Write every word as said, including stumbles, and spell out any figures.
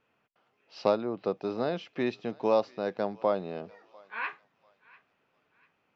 салют а ты знаешь песню классная компания